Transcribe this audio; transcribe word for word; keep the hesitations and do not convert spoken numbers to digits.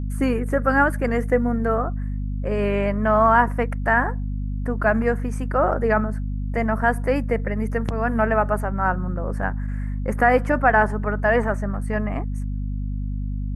Sí, supongamos que en este mundo eh, no afecta tu cambio físico, digamos, te enojaste y te prendiste en fuego, no le va a pasar nada al mundo, o sea, está hecho para soportar esas emociones